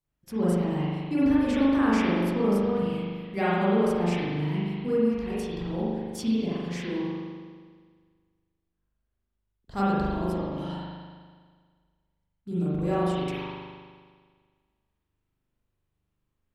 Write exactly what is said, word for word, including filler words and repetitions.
坐下来，用他那双大手搓了搓脸，然后落下手来，微微抬起头，凄凉地说：“他们逃走了，你们不要去找。”